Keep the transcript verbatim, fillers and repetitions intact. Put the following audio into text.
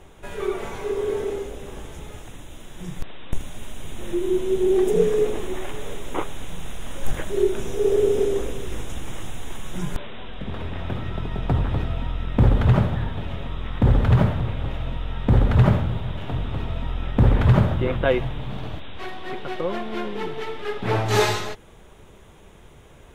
Yang tayo. Ito.